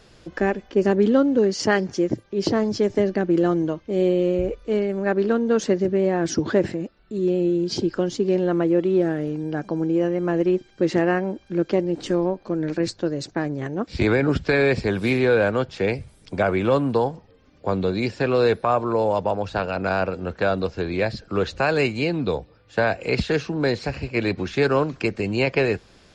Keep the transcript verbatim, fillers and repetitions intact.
Que Gabilondo es Sánchez y Sánchez es Gabilondo. Eh, eh, Gabilondo se debe a su jefe y, y si consiguen la mayoría en la Comunidad de Madrid, pues harán lo que han hecho con el resto de España, ¿no? Si ven ustedes el vídeo de anoche, Gabilondo, cuando dice lo de Pablo, vamos a ganar, nos quedan doce días, lo está leyendo. O sea, eso es un mensaje que le pusieron que tenía que decir.